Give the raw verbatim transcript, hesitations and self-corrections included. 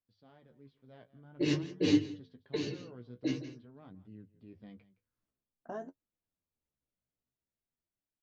aside at least for that amount of time? Is it just a culture, or is it the way things are run? Do you do you think? Uh,